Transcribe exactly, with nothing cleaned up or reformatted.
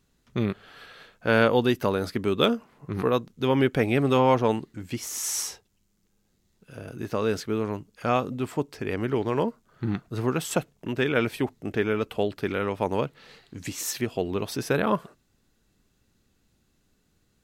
Mm. Uh, og det italienske budet. Mm. For det var mye penger, men det var sånn, hvis uh, det italienske budet var sånn, ja, du får tre millioner nå, mm. og så får du sytten til, eller fjorten til, eller tolv til, eller hva faen det var, hvis vi holder oss i Serie A.